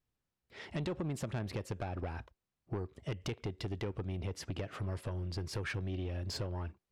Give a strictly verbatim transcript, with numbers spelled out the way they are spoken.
And dopamine sometimes gets a bad rap. We're addicted to the dopamine hits we get from our phones and social media and so on.